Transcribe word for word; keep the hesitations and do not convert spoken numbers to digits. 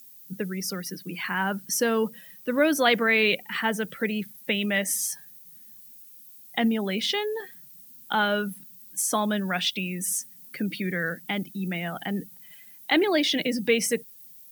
the resources we have. So the Rose Library has a pretty famous emulation of Salman Rushdie's computer and email. And emulation is basic.